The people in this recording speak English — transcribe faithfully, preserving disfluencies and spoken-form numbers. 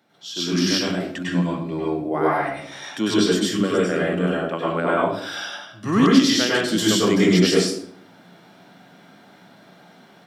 Solution, I do not know why. Those are the two words that I know that I've done well. Bridge is trying to do something interesting.